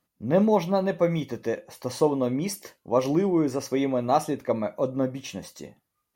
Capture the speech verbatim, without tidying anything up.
Не можна не помітити стосовно міст важливої за своїми наслідками однобічності.